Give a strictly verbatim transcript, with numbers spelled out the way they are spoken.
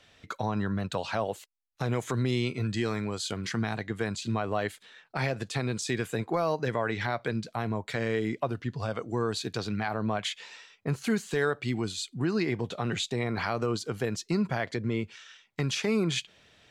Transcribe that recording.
on your mental health. I know for me, in dealing with some traumatic events in my life, I had the tendency to think, well, they've already happened. I'm okay. Other people have it worse. It doesn't matter much. And through therapy, was really able to understand how those events impacted me and changed